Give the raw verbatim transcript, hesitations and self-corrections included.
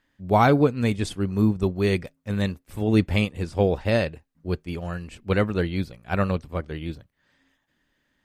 why wouldn't they just remove the wig and then fully paint his whole head with the orange, whatever they're using? I don't know what the fuck they're using.